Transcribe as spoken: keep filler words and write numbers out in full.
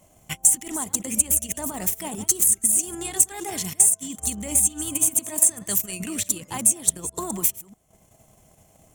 В супермаркетах детских товаров Кари Кидс зимняя распродажа. Скидки до семидесяти процентов на игрушки, одежду, обувь.